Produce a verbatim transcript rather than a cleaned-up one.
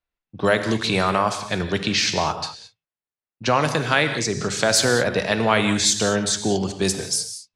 Greg Lukianoff, and Ricky Schlott. Jonathan Haidt is a professor at the N Y U Stern School of Business.